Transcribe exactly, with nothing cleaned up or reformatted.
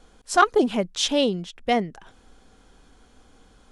Something had changed Benda.